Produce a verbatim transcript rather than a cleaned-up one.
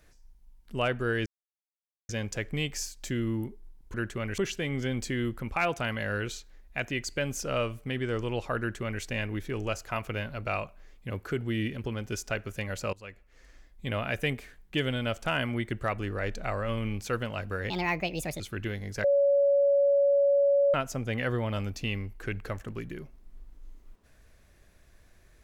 libraries and techniques to to push things into compile time errors at the expense of maybe they're a little harder to understand. We feel less confident about, you know, could we implement this type of thing ourselves? Like, you know, I think given enough time, we could probably write our own servant library. And there are great resources for doing exactly. Not something everyone on the team could comfortably do.